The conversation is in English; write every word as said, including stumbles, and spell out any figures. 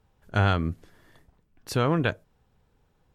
Um, so I wanted to